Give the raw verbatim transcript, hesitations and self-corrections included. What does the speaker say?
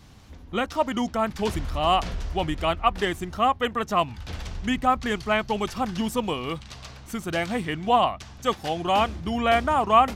และเข้าไปดูการโชว์สินค้าว่ามีการอัปเดตสินค้าเป็นประจำมีการเปลี่ยนแปลงโปรโมชั่นอยู่เสมอซึ่งแสดงให้เห็นว่าเจ้าของร้านดูแลหน้าร้าน